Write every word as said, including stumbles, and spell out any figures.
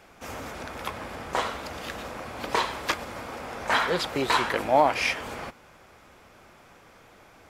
This piece you can wash.